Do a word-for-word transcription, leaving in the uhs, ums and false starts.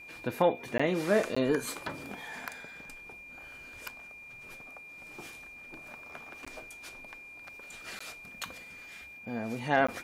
The fault today with it is uh, we have